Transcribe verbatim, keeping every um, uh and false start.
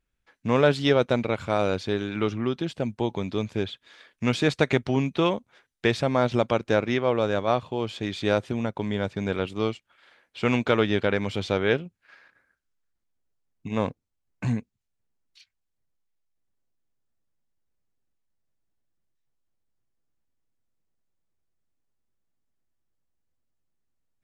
No las lleva tan rajadas, el- los glúteos tampoco, entonces no sé hasta qué punto pesa más la parte de arriba o la de abajo, o si se hace una combinación de las dos. Eso nunca lo llegaremos a saber. No.